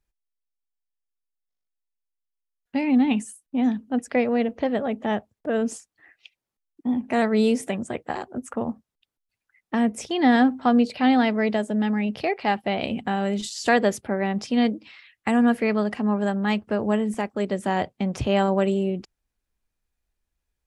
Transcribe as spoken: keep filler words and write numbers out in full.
Very nice. Yeah, that's a great way to pivot like that. Those uh, gotta reuse things like that. That's cool. Uh, Tina, Palm Beach County Library does a memory care cafe. Uh, they just started this program. Tina, I don't know if you're able to come over the mic, but what exactly does that entail? What do you do?